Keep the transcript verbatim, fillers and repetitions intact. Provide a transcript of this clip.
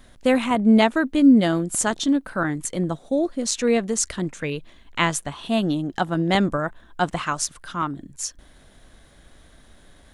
There had never been known such an occurrence in the whole history of this country as the hanging of a member of the House of Commons.